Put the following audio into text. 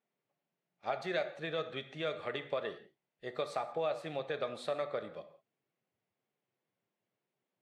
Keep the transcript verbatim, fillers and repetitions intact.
ଆଜି ରାତ୍ରିର ଦ୍ୱିତୀୟ ଘଡ଼ି ପରେ ଏକ ସାପ ଆସି ମୋତେ ଦଂଶନ କରିବ।